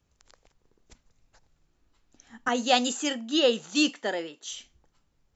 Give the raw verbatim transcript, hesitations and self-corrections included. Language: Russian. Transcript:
а я не сергей викторович